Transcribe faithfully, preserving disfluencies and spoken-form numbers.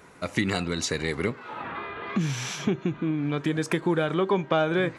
¿Afinando el cerebro? No tienes que jurarlo, compadre.